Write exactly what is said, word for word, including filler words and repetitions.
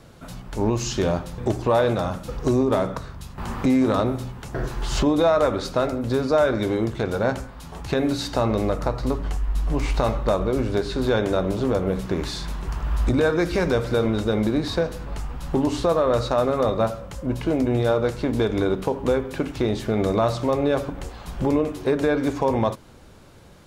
Rusya, Ukrayna, Irak, İran, Suudi Arabistan, Cezayir gibi ülkelere kendi standına katılıp bu standlarda ücretsiz yayınlarımızı vermekteyiz. İlerideki hedeflerimizden biri ise uluslararası arenada bütün dünyadaki verileri toplayıp Türkiye isminin lansmanını yapıp bunun e-dergi format